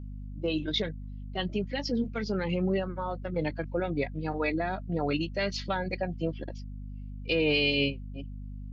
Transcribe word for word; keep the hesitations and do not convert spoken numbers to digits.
de ilusión. Cantinflas es un personaje muy amado también acá en Colombia. Mi abuela, mi abuelita es fan de Cantinflas. Eh,